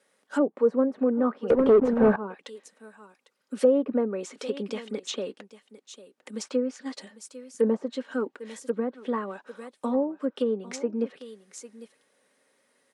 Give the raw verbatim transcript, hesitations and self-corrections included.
Hope was once more knocking at the gates of her heart. Vague memories had taken definite shape. The mysterious letter, the message of hope, the red flower, all were gaining significance.